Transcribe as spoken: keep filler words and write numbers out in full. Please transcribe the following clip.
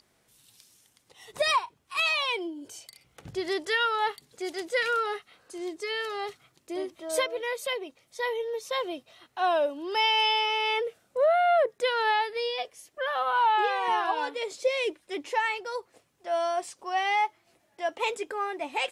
The end! Do-do-do, do-do-do, do-do-do, do-do-do. Soapy, no soapy, soapy, no soapy. Oh man! Woo! Dora the Explorer! Yeah, all the shapes, the triangle, the square, the pentagon, the hex.